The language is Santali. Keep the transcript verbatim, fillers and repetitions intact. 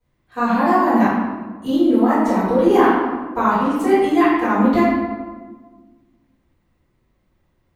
ᱦᱟᱦᱟᱲᱟᱣᱟᱱᱟᱜ! ᱤᱧ ᱱᱚᱶᱟ ᱪᱟᱸᱫᱳ ᱨᱮᱭᱟᱜ ᱯᱟᱹᱦᱤᱞ ᱥᱮᱫ ᱤᱧᱟᱹᱜ ᱠᱟᱹᱢᱤᱴᱟᱜ